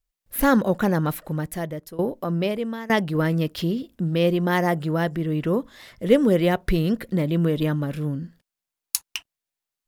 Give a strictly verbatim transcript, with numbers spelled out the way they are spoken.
Sam oka na mabuku matandatũ, merĩ ma rangi wa nyeki, merĩ ma rangi wa mbirũirũ, rĩmwe rĩa pink na rĩmwe rĩa maroon.